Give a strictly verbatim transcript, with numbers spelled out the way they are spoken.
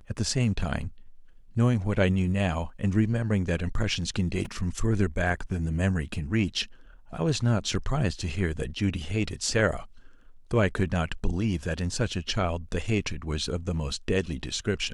At the same time, knowing what I knew now and remembering that impressions can date from further back than the memory can reach, I was not surprised to hear that Judy hated Sarah, though I could not believe that in such a child the hatred was of the most deadly description.